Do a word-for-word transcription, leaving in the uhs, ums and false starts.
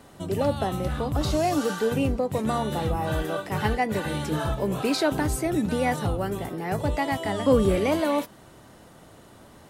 Bilobamepo oshowengu dulimbo kwa maonga wayoloka hangande kutimo ombisho basem dia sawanga nayo kotakakala uyelele